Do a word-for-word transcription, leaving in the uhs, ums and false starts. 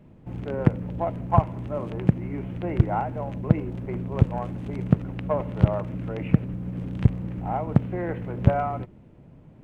Uh, what possibilities do you see? I don't believe people are going to be for compulsory arbitration. I would seriously doubt